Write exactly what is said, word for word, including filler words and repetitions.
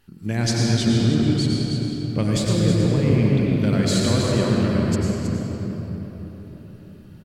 nastiness or rudeness, but I still get blamed that I start the argument.